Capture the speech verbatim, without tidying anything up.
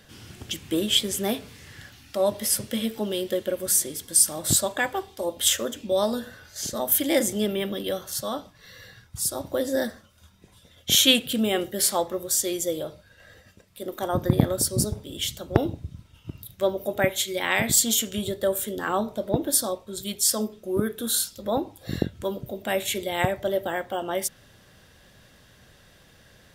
de peixes, né? Top, super recomendo aí pra vocês, pessoal. Só carpa top, show de bola. Só filezinha mesmo aí, ó. Só, só coisa chique mesmo, pessoal, pra vocês aí, ó. Aqui no canal Daniela Souza Peixe, tá bom? Vamos compartilhar, assiste o vídeo até o final, tá bom, pessoal? Os vídeos são curtos, tá bom? Vamos compartilhar para levar para mais...